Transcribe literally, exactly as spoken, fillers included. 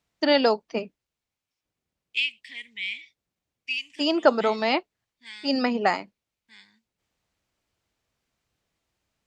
कितने लोग थे? एक घर में तीन तीन कमरों कमरों में। में हाँ। तीन महिलाएं। हाँ।